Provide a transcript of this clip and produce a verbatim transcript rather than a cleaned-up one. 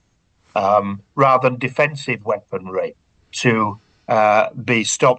um, rather than defensive weaponry to uh, be stopped